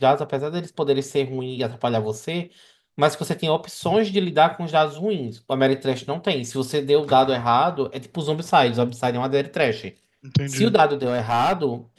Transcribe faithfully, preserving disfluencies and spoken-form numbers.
dados, apesar deles poderem ser ruins e atrapalhar você, mas que você tem opções de lidar com os dados ruins. O Ameritrash não tem. Se você deu o dado errado, é tipo o Zombicide. O Zombicide é um Ameritrash. Se o dado deu errado,